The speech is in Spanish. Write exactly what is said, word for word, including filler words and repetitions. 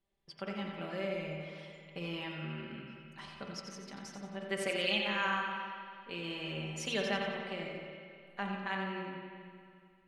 Es, por ejemplo, de, em, ay, ¿cómo es que se llama esta mujer? De Selena. Eh, sí, o sea, como que han, han